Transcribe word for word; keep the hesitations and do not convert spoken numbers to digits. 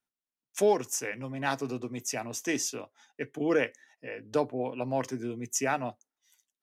forse nominato da Domiziano stesso, eppure eh, dopo la morte di Domiziano